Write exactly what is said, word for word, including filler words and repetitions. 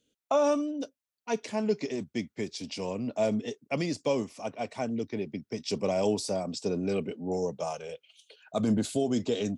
Um, I can look at it big picture, John. Um, it, I mean, it's both. I, I can look at it big picture, but I also am still a little bit raw about it. I mean, before we get into